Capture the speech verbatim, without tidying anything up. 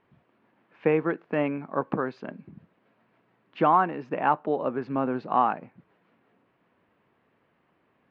Favorite thing or person? John is the apple of his mother's eye.